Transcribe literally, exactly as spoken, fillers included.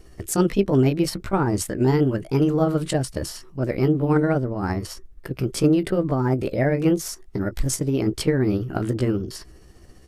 And some people may be surprised that men with any love of justice, whether inborn or otherwise, could continue to abide the arrogance and rapacity and tyranny of the Dunes.